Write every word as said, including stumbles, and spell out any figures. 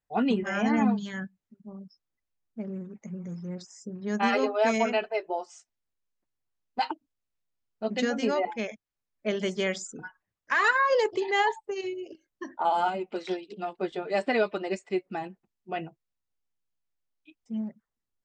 Oh, ni Madre idea. mía. Vos, El, el de Jersey. Yo Ah, yo digo voy a que, poner de voz. No yo tengo ni digo idea. que el de Jersey. ¡Ay, le atinaste! Ay, pues yo, no, pues yo, ya hasta le iba a poner Streetman. Bueno, Sí,